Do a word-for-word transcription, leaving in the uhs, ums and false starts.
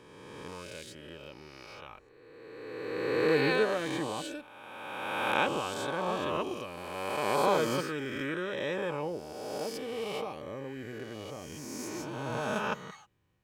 actually watch it? I watched it. I watched it. Oh, it's in the theater and at home.